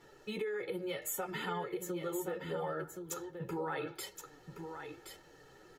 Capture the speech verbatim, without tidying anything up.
Peter, and yet somehow it's a little bit more bright, bright.